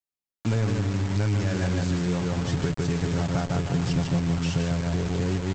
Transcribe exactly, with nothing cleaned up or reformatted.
Nagyon nem jellemző a hangzik, hogy a pápáknak vannak saját kortjai.